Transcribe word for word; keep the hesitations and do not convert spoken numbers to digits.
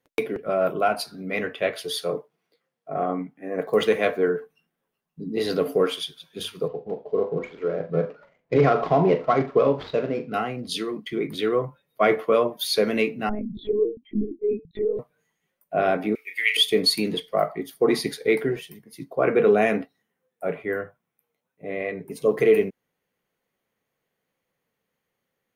uh, lots in Manor, Texas. So, um, and of course they have their, this is the horses, this is where the quarter horses are at. But anyhow, call me at five one two, seven eight nine, zero two eight zero, five one two, seven eight nine, zero two eight zero. Uh, if, you, if you're interested in seeing this property, it's forty-six acres. You can see quite a bit of land out here, and it's located in